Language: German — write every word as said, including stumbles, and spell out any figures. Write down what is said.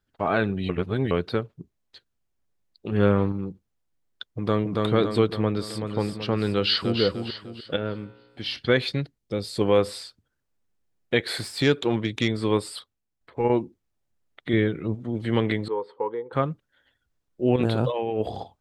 vor allem die jüngeren Leute. Ähm, und dann kö- sollte man das von, schon in der Schule ähm, besprechen, dass sowas existiert und wie gegen sowas vorge wie man gegen sowas vorgehen kann. Und Ja. auch